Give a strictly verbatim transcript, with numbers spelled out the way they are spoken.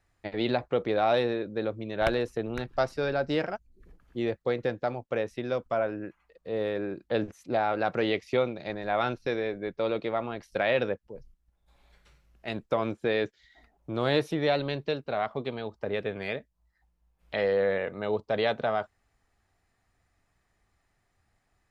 medir las propiedades de los minerales en un espacio de la Tierra y después intentamos predecirlo para el, el, el, la, la proyección en el avance de, de todo lo que vamos a extraer después. Entonces, no es idealmente el trabajo que me gustaría tener. Eh, me gustaría trabajar